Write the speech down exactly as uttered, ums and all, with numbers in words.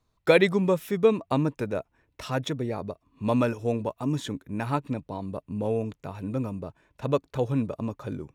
ꯀꯔꯤꯒꯨꯝꯕ ꯐꯤꯚꯝ ꯑꯃꯠꯇꯗ, ꯊꯥꯖꯕ ꯌꯥꯕ, ꯃꯃꯜ ꯍꯣꯡꯕ ꯑꯃꯁꯨꯡ ꯅꯍꯥꯛꯅ ꯄꯥꯝꯕ ꯃꯑꯣꯡ ꯇꯥꯍꯟꯕ ꯉꯝꯕ ꯊꯕꯛ ꯊꯧꯍꯟꯕ ꯑꯃ ꯈꯜꯂꯨ꯫